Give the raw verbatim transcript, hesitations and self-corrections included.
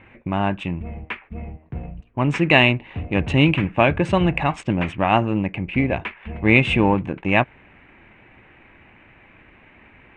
margin. Once again, your team can focus on the customers rather than the computer, reassured that the app